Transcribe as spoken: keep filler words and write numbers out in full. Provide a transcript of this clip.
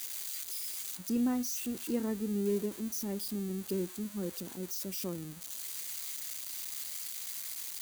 Die meisten ihrer Gemälde und Zeichnungen gelten heute als verschollen.